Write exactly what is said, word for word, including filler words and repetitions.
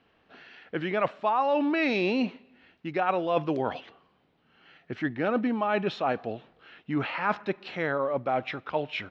If you're going to follow me, you got to love the world. If you're going to be my disciple, you have to care about your culture.